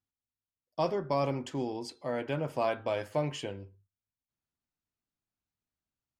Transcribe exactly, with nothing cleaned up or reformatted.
Other bottom tools are identified by function.